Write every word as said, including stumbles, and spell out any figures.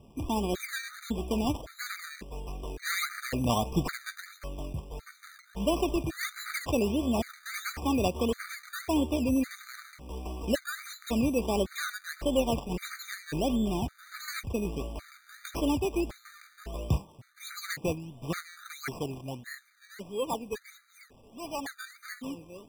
prendre de tomates. Elle n'aura plus. Dans cet épisode, le jugement fin de la collection été deux mille. Le connu de par la Fédération de l'Alignement Qualité. C'est un peu plus. Salut, bien, salut, ravi de. Désormais.